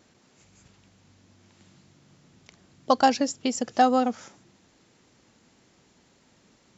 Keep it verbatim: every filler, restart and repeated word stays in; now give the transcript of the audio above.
покажи список товаров